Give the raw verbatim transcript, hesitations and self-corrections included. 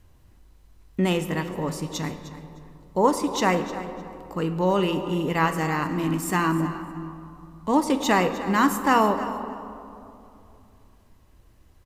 Nezdrav osjećaj. Osjećaj koji boli i razara mene samu. Osjećaj nastao